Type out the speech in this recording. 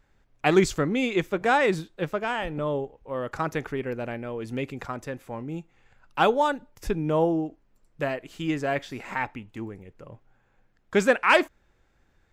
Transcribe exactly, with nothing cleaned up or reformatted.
at least for me, if a guy is, if a guy I know or a content creator that I know is making content for me, I want to know that he is actually happy doing it though. Cause then I,